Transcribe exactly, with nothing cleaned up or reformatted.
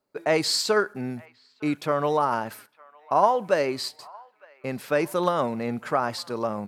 a certain eternal life, all based in faith alone, in Christ alone.